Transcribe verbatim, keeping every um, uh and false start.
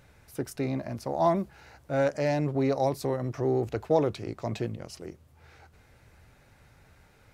sixteen, and so on. Uh, and we also improve the quality continuously.